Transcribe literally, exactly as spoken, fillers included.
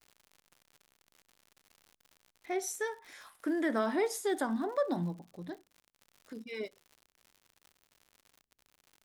헬스? 근데 나 헬스장 한 번도 안 가봤거든? 그게,